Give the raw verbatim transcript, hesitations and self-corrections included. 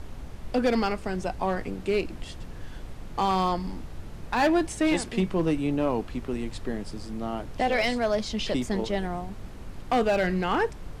a good amount of friends that are engaged. Um, I would say just people that you know, people that you experience. Is not that are in relationships people. in general. Oh, that are not?